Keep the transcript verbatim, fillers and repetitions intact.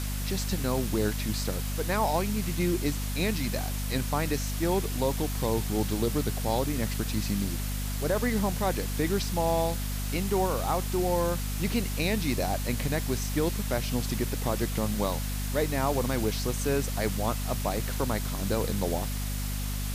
just to know where to start. But now all you need to do is Angie that and find a skilled local pro who will deliver the quality and expertise you need. Whatever your home project, big or small, indoor or outdoor, you can Angie that and connect with skilled professionals to get the project done well. Right now, one of my wish lists is I want a bike for my condo in Milwaukee.